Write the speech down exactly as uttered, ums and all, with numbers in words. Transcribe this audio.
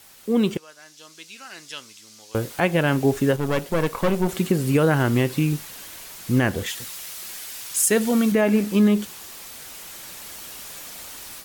اونی که باید انجام بدی رو انجام میدی اون موقع. اگرم گفتی دفعه بعدی برای کاری گفتی که زیاد اهمیتی نداشته. سومین دلیل اینه که